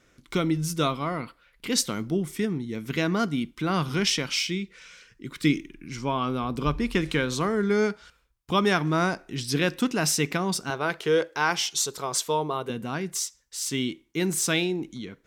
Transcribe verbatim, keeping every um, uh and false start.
comédie d'horreur. Chris, c'est un beau film. Il y a vraiment des plans recherchés. Écoutez, je vais en, en dropper quelques-uns, là. Premièrement, je dirais toute la séquence avant que Ash se transforme en Deadites. C'est insane. Il y a